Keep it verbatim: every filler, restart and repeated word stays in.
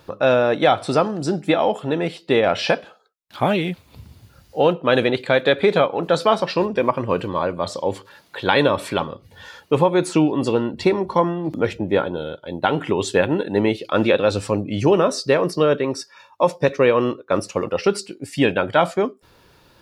Äh, ja, zusammen sind wir auch, nämlich der Shep. Hi. Und meine Wenigkeit, der Peter. Und das war's auch schon. Wir machen heute mal was auf kleiner Flamme. Bevor wir zu unseren Themen kommen, möchten wir eine, einen Dank loswerden, nämlich an die Adresse von Jonas, der uns neuerdings auf Patreon ganz toll unterstützt. Vielen Dank dafür.